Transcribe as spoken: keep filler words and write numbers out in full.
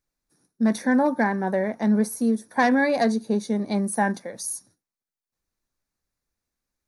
maternal grandmother and received primary education in Sandhurst.